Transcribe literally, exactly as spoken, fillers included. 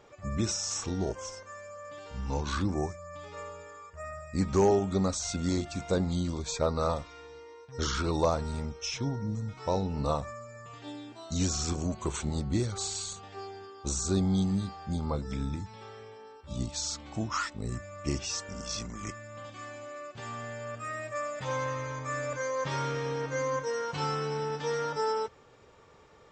без слов, но живой. И долго на свете томилась она, с желанием чудным полна, и звуков небес заменить не могли ей скучные песни земли.